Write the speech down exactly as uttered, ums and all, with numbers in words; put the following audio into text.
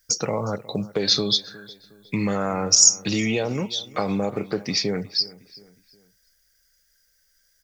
trabajar con pesos más livianos a más repeticiones.